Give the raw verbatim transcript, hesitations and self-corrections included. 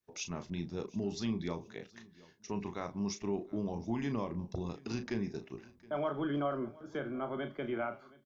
na Avenida Mouzinho de Albuquerque. João Trocado mostrou um orgulho enorme pela recandidatura. É um orgulho enorme ser novamente candidato